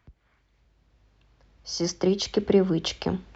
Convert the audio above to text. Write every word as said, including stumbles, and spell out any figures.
сестрички привычки